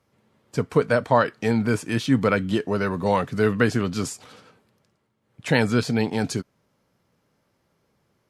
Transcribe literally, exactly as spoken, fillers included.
to put that part in this issue, but I get where they were going because they were basically just transitioning into